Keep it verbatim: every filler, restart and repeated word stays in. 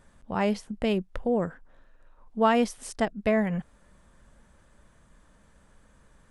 Why is the babe poor? Why is the step barren?